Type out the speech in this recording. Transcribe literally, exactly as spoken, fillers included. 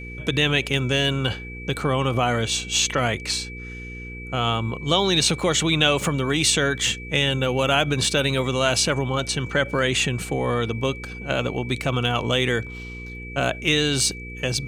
epidemic and then the coronavirus strikes. Um, loneliness, of course, we know from the research and uh, what I've been studying over the last several months in preparation for the book uh, that will be coming out later, uh, is as